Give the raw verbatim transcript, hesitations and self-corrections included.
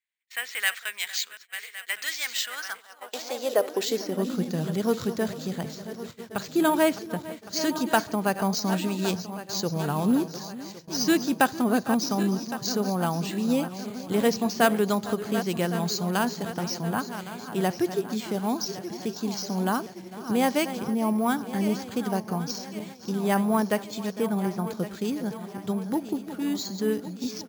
Ça, c'est la première chose. La deuxième chose, essayez d'approcher ces recruteurs, les recruteurs qui restent. Parce qu'il en reste. Ceux qui partent en vacances en juillet seront là en août. Ceux qui partent en vacances en août seront là en juillet. Les responsables d'entreprise également sont là, certains sont là. Et la petite différence, c'est qu'ils sont là, mais avec néanmoins un esprit de vacances. Il y a moins d'activités dans les entreprises, donc beaucoup plus de disponibilité.